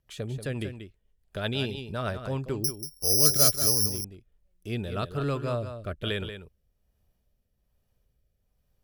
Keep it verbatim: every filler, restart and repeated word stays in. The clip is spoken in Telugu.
క్షమించండి, కానీ నా అకౌంటు ఓవర్డ్రాఫ్ట్లో ఉంది, ఈ నెలాఖరులోగా కట్టలేను.